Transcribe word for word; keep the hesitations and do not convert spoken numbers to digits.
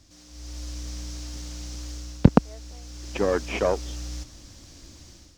George Schultz.